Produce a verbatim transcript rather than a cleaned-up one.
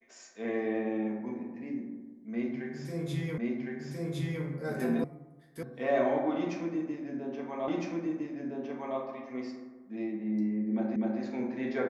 É, tri- Matrix, Entendi, Matrix, entendi. É, tem um, entendeu? tem É um algoritmo de, de- de- da diagonal, algoritmo de, de- de- da diagonal tridimensional de, de, de matriz, matriz com tríade